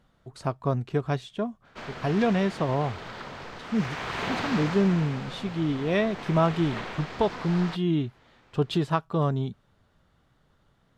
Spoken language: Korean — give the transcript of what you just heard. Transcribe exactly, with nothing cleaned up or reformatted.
사건 기억하시죠? 관련해서 한참 늦은 시기에 김학의 불법 금지 조치 사건이